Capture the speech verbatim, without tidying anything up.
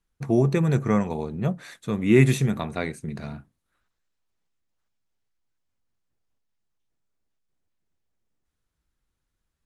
보호 때문에 그러는 거거든요. 좀 이해해 주시면 감사하겠습니다.